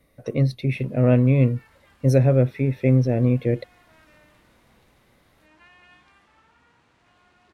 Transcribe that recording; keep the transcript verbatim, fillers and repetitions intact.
at the institution around noon, as I have a few things I need to attend.